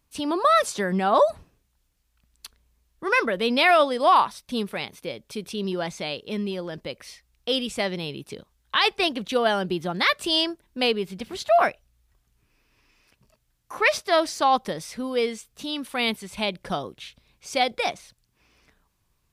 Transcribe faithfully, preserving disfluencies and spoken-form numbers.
Team a monster, no? Remember, they narrowly lost, Team France did, to Team U S A in the Olympics, eighty-seven eighty-two. I think if Joel Embiid's on that team, maybe it's a different story. Christos Saltis, who is Team France's head coach, said this: